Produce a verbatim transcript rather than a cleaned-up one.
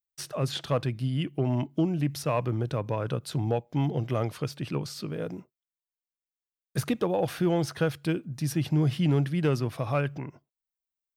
als Strategie, um unliebsame Mitarbeiter zu mobben und langfristig loszuwerden. Es gibt aber auch Führungskräfte, die sich nur hin und wieder so verhalten.